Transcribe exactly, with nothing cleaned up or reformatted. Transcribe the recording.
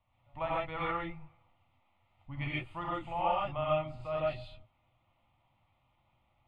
blackberry, we could get fruit fly, mums, sage,